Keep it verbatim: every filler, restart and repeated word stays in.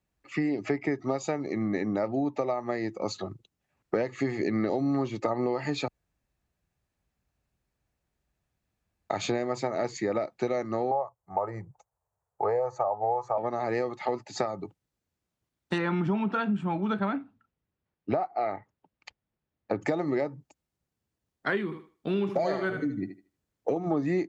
في فكرة مثلًا إن إن أبوه طلع ميت أصلًا، ويكفي إن أمه مش بتعامله وِحِش عشان هي مثلًا قاسية، لأ طلع إن هو مريض، وهي صعب وهو صعبان عليها وبتحاول تساعده. هي مش أمه طلعت مش موجودة كمان؟ لأ، أنا باتكلم بجد. أيوه، أمه مش لا يا موجودة بجد. حبيبي، أمه دي